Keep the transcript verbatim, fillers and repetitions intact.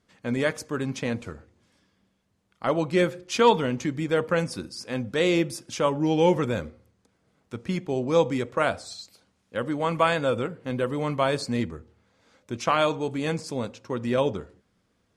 and the expert enchanter. I will give children to be their princes, and babes shall rule over them. The people will be oppressed, every one by another, and every one by his neighbor. The child will be insolent toward the elder,